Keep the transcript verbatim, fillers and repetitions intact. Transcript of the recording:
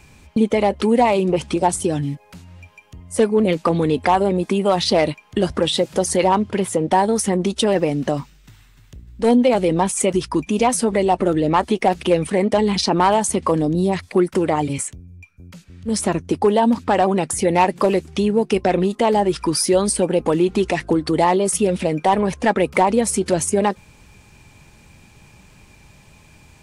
Literatura e investigación. Según el comunicado emitido ayer, los proyectos serán presentados en dicho evento, donde además se discutirá sobre la problemática que enfrentan las llamadas economías culturales. Nos articulamos para un accionar colectivo que permita la discusión sobre políticas culturales y enfrentar nuestra precaria situación actual.